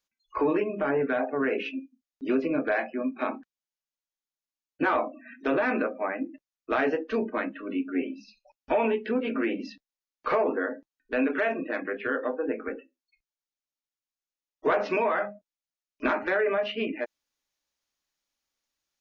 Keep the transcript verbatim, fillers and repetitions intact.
cooling by evaporation using a vacuum pump. Now, the lambda point lies at two point two degrees, only two degrees colder than the present temperature of the liquid. What's more, not very much heat has